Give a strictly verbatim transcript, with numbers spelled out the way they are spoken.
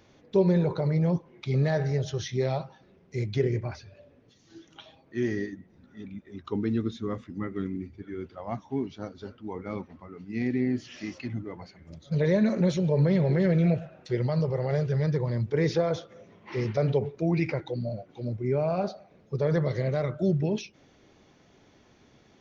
tomen los caminos que nadie en sociedad eh, quiere que pasen. Eh, el, el convenio que se va a firmar con el Ministerio de Trabajo, ya, ya estuvo hablado con Pablo Mieres, ¿qué, qué es lo que va a pasar con eso? En realidad no, no es un convenio, convenio venimos firmando permanentemente con empresas, eh, tanto públicas como, como privadas, justamente para generar cupos